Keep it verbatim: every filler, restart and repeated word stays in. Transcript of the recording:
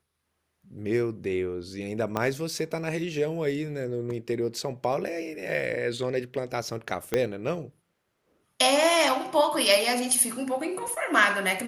Meu Deus, e ainda mais você tá na região aí, né, no, no interior de São Paulo, é, é zona de plantação de café, né, não? É, um pouco. E aí a gente fica um pouco inconformado, né?